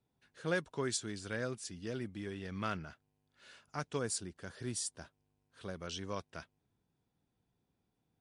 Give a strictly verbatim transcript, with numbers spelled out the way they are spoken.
Hleb koji su Izraelci jeli bio je mana, a to je slika Hrista, hleba života.